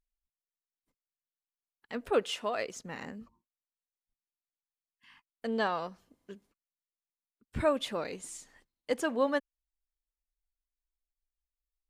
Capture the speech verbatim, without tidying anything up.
I'm pro-choice, man. No, pro-choice. It's a woman.